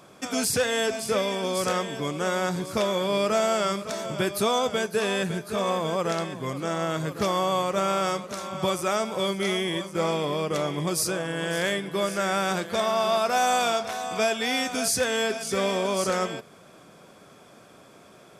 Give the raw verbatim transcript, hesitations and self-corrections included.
دوست دارم گناهکارم، به تو بده کارم گناهکارم، بازم امید دارم حسین گناهکارم ولی دوست دارم.